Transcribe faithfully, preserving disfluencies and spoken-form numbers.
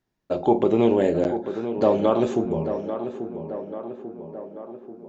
La Copa de Noruega del nord de futbol.